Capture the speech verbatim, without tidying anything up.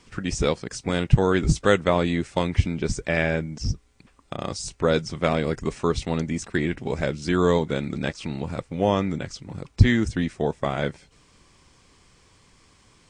pretty self-explanatory. The spread value function just adds uh, spreads of value. Like the first one of these created will have zero, then the next one will have one, the next one will have two, three, four, five.